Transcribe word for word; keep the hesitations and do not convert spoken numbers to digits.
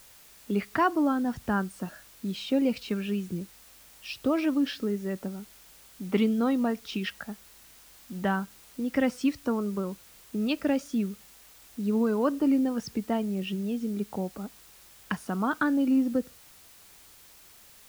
Легка была она в танцах, еще легче в жизни. Что же вышло из этого? Дрянной мальчишка. Да, некрасив-то он был, некрасив. Его и отдали на воспитание жене землекопа. А сама Анна Элизабет...